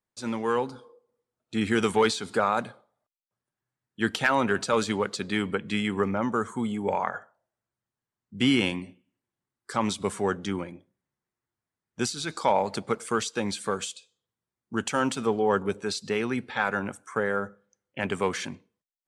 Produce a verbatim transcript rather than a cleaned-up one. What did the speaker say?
in the world? Do you hear the voice of God? Your calendar tells you what to do, but do you remember who you are? Being comes before doing. This is a call to put first things first. Return to the Lord with this daily pattern of prayer and devotion.